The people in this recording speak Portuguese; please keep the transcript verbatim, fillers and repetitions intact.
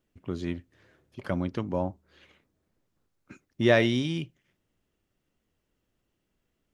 inclusive. Fica muito bom. E aí,